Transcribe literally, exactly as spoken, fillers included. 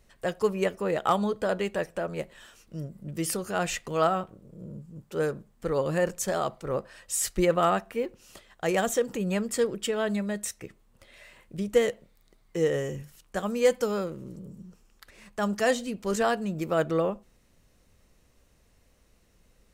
Takový, jako je A M U tady, tak tam je vysoká škola, to je pro herce a pro zpěváky. A já jsem ty Němce učila německy. Víte, tam je to, tam každý pořádný divadlo